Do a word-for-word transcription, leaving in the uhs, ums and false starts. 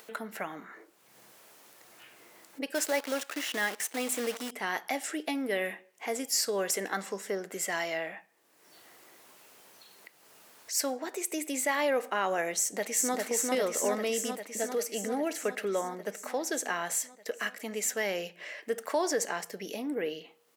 come from. Because like Lord Krishna explains in the Gita, every anger has its source in unfulfilled desire. So what is this desire of ours that is not that fulfilled, is not, or maybe not, that, that was ignored for too long, that causes us to act in this way, that causes us to be angry?